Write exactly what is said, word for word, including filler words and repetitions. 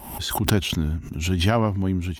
skuteczny, że działa w moim życiu.